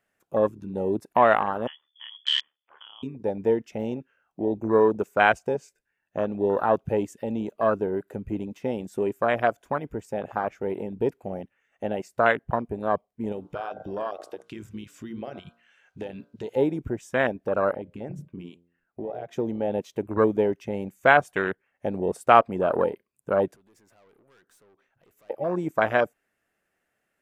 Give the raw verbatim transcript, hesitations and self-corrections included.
of the nodes are on it, then their chain will grow the fastest and will outpace any other competing chain. So if I have twenty percent hash rate in Bitcoin and I start pumping up, you know, bad blocks that give me free money, then the eighty percent that are against me will actually manage to grow their chain faster and will stop me that way, right? So this is how it works. So if I, only if I have